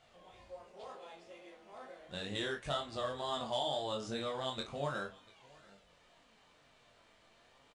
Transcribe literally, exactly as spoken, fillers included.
And here comes Armand Hall as they go around the corner.